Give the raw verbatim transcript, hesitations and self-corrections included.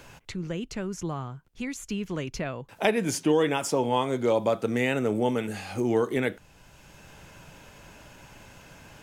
To Lehto's Law. Here's Steve Lehto. I did the story not so long ago about the man and the woman who were in a